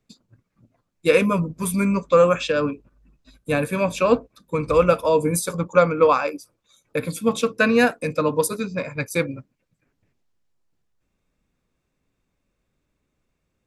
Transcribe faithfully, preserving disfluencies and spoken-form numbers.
يا اما بتبوظ منه بطريقه وحشه قوي. يعني في ماتشات كنت اقول لك اه فينيسيوس ياخد الكوره يعمل اللي هو عايزه، لكن في ماتشات تانية انت لو بصيت إن احنا كسبنا.